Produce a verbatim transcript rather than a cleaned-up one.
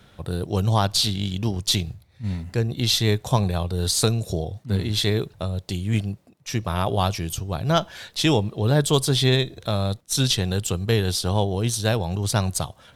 的文化记忆路径，嗯，跟一些矿寮的生活的一些呃底蕴。去把它挖掘出来。那其实我我在做这些呃之前的准备的时候，我一直在网络上找